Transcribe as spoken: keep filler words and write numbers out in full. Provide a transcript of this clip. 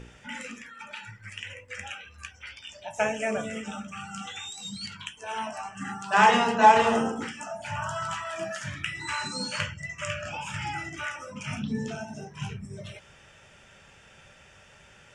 ताड़ियों ताड़ियों